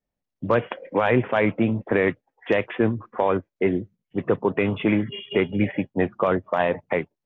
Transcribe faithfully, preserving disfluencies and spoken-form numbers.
But while fighting threats, Jackson falls ill with a potentially deadly sickness called firehead.